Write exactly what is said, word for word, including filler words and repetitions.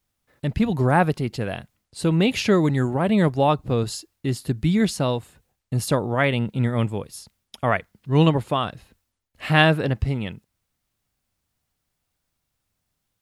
And people gravitate to that. So make sure when you're writing your blog posts is to be yourself and start writing in your own voice. All right, rule number five, have an opinion.